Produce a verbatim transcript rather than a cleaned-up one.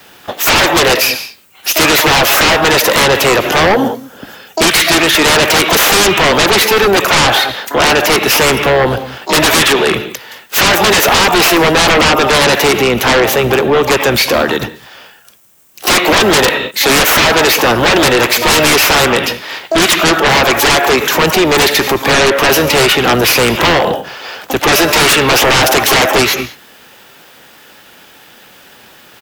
Five minutes. Students will have five minutes to annotate a poem. Each student should annotate the same poem. Every student in the class will annotate the same poem individually. Five minutes obviously will not allow them to annotate the entire thing, but it will get them started. Take one minute, so you have five minutes done. One minute, explain the assignment. Each group will have exactly twenty minutes to prepare a presentation on the same poem. The presentation must last exactly